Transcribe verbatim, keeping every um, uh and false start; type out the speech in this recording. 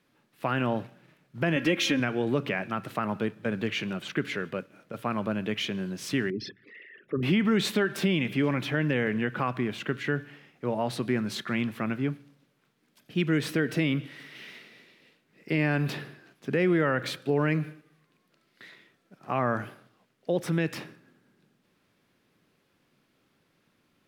final benediction that we'll look at, not the final benediction of Scripture, but the final benediction in the series. From Hebrews thirteen, if you want to turn there in your copy of Scripture, it will also be on the screen in front of you. Hebrews thirteen. And today we are exploring our ultimate